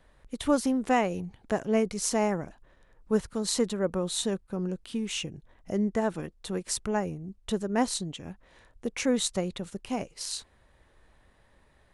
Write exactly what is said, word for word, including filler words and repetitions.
It was in vain that Lady Sarah, with considerable circumlocution, endeavoured to explain to the messenger the true state of the case.